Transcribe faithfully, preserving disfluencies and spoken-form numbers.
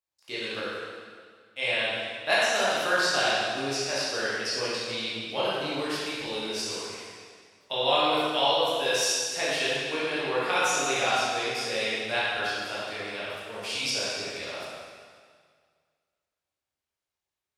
given birth. And that's not the first time that Louis Hesper is going to be one of the worst people in this story. Along with all of this tension, women were constantly gossiping, saying that person's not doing enough, or she's not doing enough.